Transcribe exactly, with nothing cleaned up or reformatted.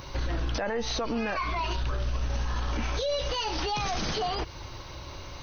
That is something that...